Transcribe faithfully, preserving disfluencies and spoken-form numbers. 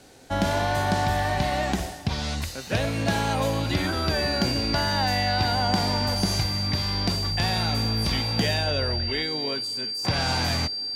Then I hold you in my arms, and together we watch the time.